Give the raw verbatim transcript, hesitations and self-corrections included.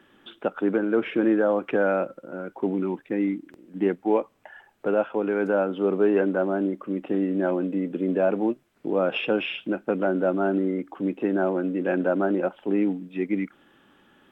تقریبا لەو شوێنی داوە کە کۆبوونەوەکەی لێبووە بەداخەوە لەوێدا زۆربەی ئەندامانی کمیتەی ناوەندی بریندار بوون و شەش نەفەر لە ئەندامانی کمیتەی ناوەندی لە ئەندامانی ئەسڵی و جێگیری